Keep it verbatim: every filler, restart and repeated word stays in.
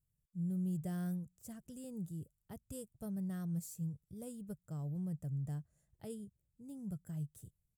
ꯅꯨꯃꯤꯗꯥꯡ ꯆꯥꯛꯂꯦꯟꯒꯤ ꯑꯇꯦꯛꯄ ꯃꯅꯥ-ꯃꯁꯤꯡ ꯂꯩꯕ ꯀꯥꯎꯕ ꯃꯇꯝꯗ ꯑꯩ ꯅꯤꯡꯕ ꯀꯥꯏꯈꯤ꯫